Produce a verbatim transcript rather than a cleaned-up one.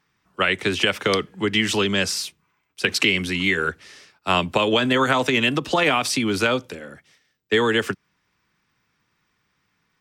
right? Because Jeffcoat would usually miss six games a year. Um, but when they were healthy and in the playoffs, he was out there. They were different.